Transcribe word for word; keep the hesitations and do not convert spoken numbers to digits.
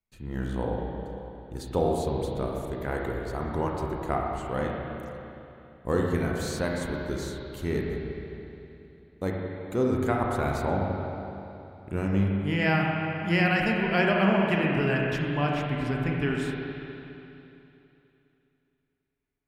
ten years old. You stole some stuff. The guy goes, I'm going to the cops, right? Or you can have sex with this kid. Like, go to the cops, asshole. You know what I mean? Yeah, yeah, and I think, I don't, I don't want to get into that too much because I think there's